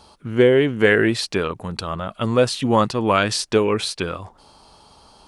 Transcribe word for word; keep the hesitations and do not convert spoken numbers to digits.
Very, very still, Quintana, unless you want to lie still or still.